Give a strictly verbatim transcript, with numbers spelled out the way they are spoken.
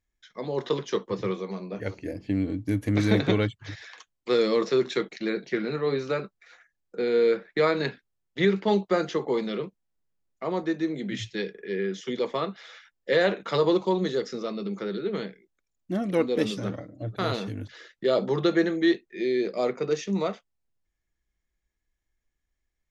Ama ortalık çok batar o zaman da. Yok yani şimdi temizlemekle uğraşmıyorum. Ee, Ortalık çok kirle- kirlenir. O yüzden e, yani bir pong ben çok oynarım. Ama dediğim gibi işte e, suyla falan. Eğer kalabalık olmayacaksınız anladığım kadarıyla değil mi? Ya Kendi dört beş tane aranızda. var arkadaş Ha. çevresi. Ya burada benim bir e, arkadaşım var.